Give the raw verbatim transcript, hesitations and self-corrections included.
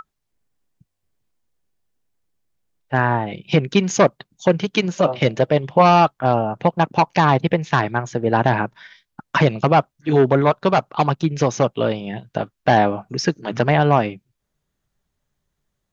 ใช่เห็นกินสดคนที่กินสดเห็นจะเป็นพวกเอ่อพวกนักเพาะกายที่เป็นสายมังสวิรัติอะครับเห็นเขาแบบอยู่บนรถก็แบบเอามากินสดๆเลยอย่างเงี้ยแต่แต่รู้สึกเหมือนจะไม่อร่อย